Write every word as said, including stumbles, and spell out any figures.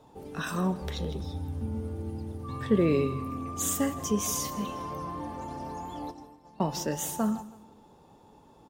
rempli, plus satisfait. On se sent